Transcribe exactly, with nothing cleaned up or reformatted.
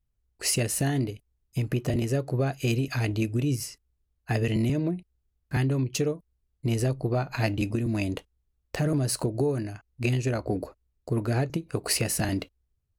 kusya Sande empeta neeza kuba eri aha digurizi abiri n'emwe kandi omukiro neeza kuba aha diguri mwenda. Tihariho masiko goona g'enjura kugwa kuruga hati okusya Sande.